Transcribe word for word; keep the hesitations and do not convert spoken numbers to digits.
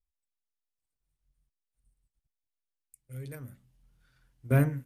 Öyle mi? Ben